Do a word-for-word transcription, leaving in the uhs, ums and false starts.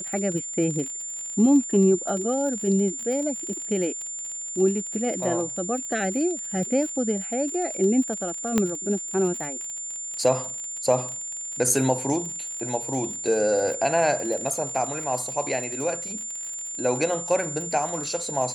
حاجة بالساهل، ممكن يبقى جار بالنسبة لك ابتلاء، والابتلاء ده لو آه. صبرت عليه هتاخد الحاجة اللي أنت طلبتها من ربنا سبحانه وتعالى. صح صح. بس المفروض المفروض آه، انا ل- مثلا تعاملي مع الصحاب، يعني دلوقتي لو جينا نقارن بين تعامل الشخص مع